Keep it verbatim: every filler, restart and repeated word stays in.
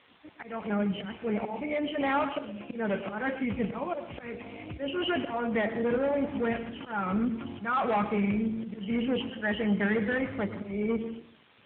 I don't know exactly all the ins and outs of, you know, the product you developed, but this was a dog that literally went from not walking, disease was progressing very, very quickly,